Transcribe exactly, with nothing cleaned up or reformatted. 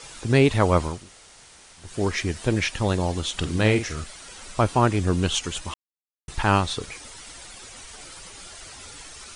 The maid, however, before she had finished telling all this to the Major, by finding her mistress behind the passage.